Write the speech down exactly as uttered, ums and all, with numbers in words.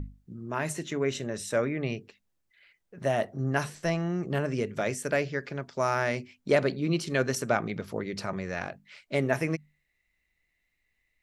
my situation is so unique that nothing, none of the advice that I hear can apply. Yeah, but you need to know this about me before you tell me that. And nothing that